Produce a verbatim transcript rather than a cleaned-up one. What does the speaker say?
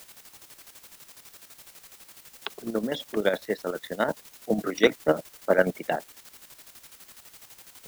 Només podrà ser seleccionat un projecte per entitat.